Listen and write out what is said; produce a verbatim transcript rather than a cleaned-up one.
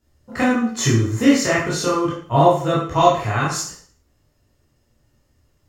Welcome to this episode of the podcast